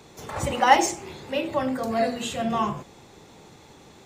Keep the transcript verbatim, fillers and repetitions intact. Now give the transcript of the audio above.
சரி guys, wait பண்ணுங்க வர விஷயம்னா